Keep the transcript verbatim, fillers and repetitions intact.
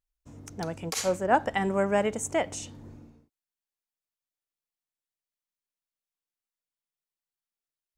Then we can close it up and we're ready to stitch.